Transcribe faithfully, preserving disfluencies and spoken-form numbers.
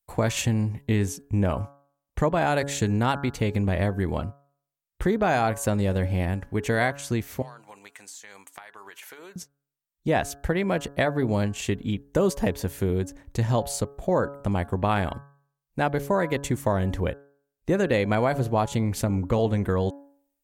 question is no. Probiotics should not be taken by everyone. Prebiotics, on the other hand, which are actually formed when we consume fiber-rich foods, yes, pretty much everyone should eat those types of foods to help support the microbiome. Now, before I get too far into it, the other day, my wife was watching some Golden Girls.